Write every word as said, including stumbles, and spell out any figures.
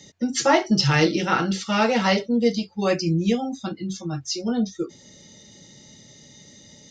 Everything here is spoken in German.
Im zweiten Teil Ihrer Anfrage halten wir die Koordinierung von Informationen für